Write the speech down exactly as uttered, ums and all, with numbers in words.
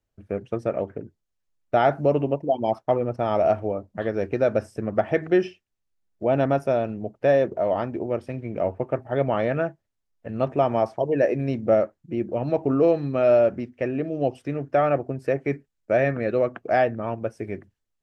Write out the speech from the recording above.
في مسلسل او فيلم. ساعات برضو بطلع مع اصحابي مثلا على قهوه حاجه زي كده، بس ما بحبش وانا مثلا مكتئب او عندي اوفر ثينكينج او افكر في حاجه معينه ان اطلع مع اصحابي، لاني ب... بيبقى هم كلهم آه، بيتكلموا مبسوطين وبتاع، وانا بكون ساكت فاهم، يا دوبك قاعد معاهم بس كده.